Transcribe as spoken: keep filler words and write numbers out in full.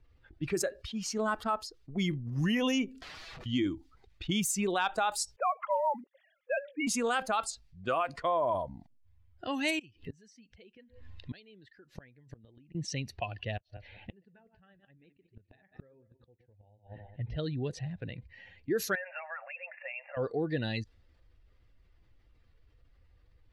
Because at P C Laptops, we really you. P C Laptops dot com. That's P C Laptops dot com. Oh, hey, is this seat taken? My name is Kurt Franken from the Leading Saints podcast, and it's about time I make it to the back row of the Cultural Hall and tell you what's happening. Your friends over at Leading Saints are organized